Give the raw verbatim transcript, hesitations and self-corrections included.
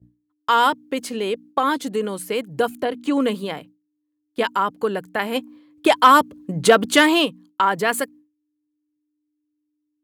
آپ پچھلے پانچ دنوں سے دفتر کیوں نہیں آئے؟ کیا آپ کو لگتا ہے کہ آپ جب چاہیں آ جا سکتے